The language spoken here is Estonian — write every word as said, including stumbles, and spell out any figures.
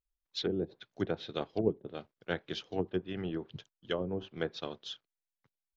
Sellest, kuidas seda hooldada, rääkis hooldetiimi juht Jaanus Metsaots.